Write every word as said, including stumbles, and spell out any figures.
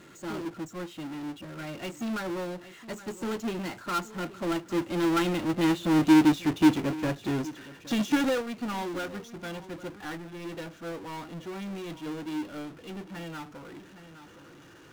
So the consortium manager, right? I see my role as facilitating that cross-hub collective in alignment with National Duty strategic objectives to ensure that we can all leverage the benefits of aggregated effort while enjoying the agility of independent operation.